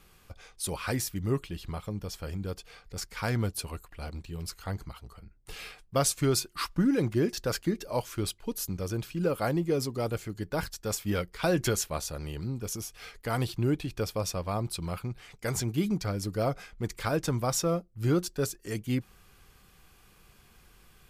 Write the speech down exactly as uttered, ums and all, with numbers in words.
so heiß wie möglich machen. Das verhindert, dass Keime zurückbleiben, die uns krank machen können. Was fürs Spülen gilt, das gilt auch fürs Putzen. Da sind viele Reiniger sogar dafür gedacht, dass wir kaltes Wasser nehmen. Das ist gar nicht nötig, das Wasser warm zu machen. Ganz im Gegenteil sogar, mit kaltem Wasser wird das Ergebnis